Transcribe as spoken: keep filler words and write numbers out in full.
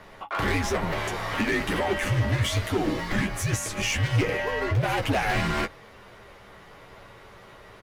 présente le Grand Cru musicaux le dix juillet. Badland.